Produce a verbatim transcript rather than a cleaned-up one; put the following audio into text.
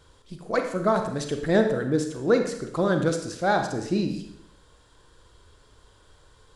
He quite forgot that Mister Panther and Mister Lynx could climb just as fast as he.